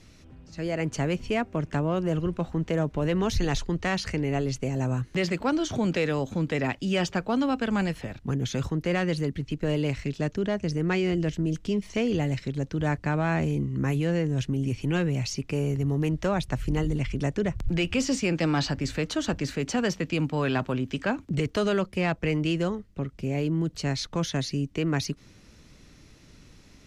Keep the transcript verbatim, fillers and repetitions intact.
Soy Arantxa Becia, portavoz del Grupo Juntero Podemos en las Juntas Generales de Álava. ¿Desde cuándo es juntero o juntera y hasta cuándo va a permanecer? Bueno, soy juntera desde el principio de la legislatura, desde mayo del dos mil quince, y la legislatura acaba en mayo de dos mil diecinueve, así que de momento hasta final de legislatura. ¿De qué se siente más satisfecho, satisfecha de este tiempo en la política? De todo lo que he aprendido, porque hay muchas cosas y temas y